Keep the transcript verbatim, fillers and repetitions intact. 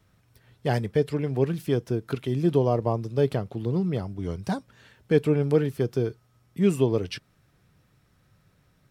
Yani petrolün varil fiyatı kırk elli dolar bandındayken kullanılmayan bu yöntem, petrolün varil fiyatı yüz dolara çıkıyor.